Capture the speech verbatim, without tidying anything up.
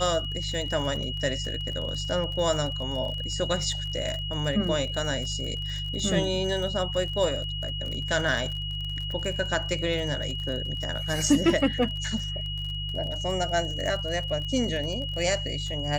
は一緒にたまに行ったりするけど、下の子はなんかもう忙しくて、あんまり公園行かないし、一緒に犬の散歩行こうよとか言っても行かない。ポケカ買ってくれるなら行くみたいな感じで、なんかそんな感じで、あとやっぱ近所に親と一緒に歩